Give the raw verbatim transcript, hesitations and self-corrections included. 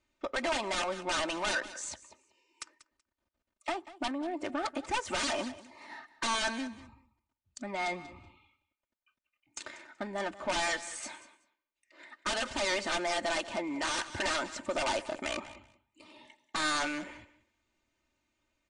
What we're doing now is rhyming words. Hey, rhyming words, it, it does rhyme. Um, and then, and then of course, other players on there that I cannot pronounce for the life of me. Um,